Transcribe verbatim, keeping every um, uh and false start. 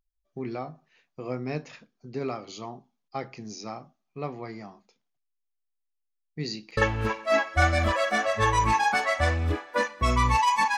Oula, remettre de l'argent à Kenza, la voyante. Musique.